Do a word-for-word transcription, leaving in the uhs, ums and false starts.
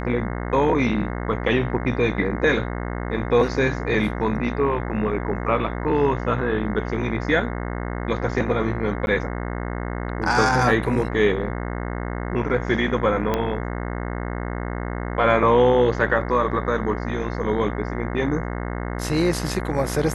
calentó y pues que hay un poquito de clientela. Entonces el fondito como de comprar las cosas, de inversión inicial, lo está haciendo la misma empresa. Entonces ah, hay como que un refrito para no para no sacar toda la plata del bolsillo de un solo golpe, ¿sí me entiendes? Sí, sí, sí, como hacer